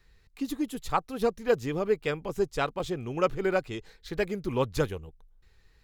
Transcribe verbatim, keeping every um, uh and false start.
কিছু কিছু ছাত্রছাত্রীরা যেভাবে ক্যাম্পাসের চারপাশে নোংরা ফেলে রাখে সেটা কিন্তু লজ্জাজনক।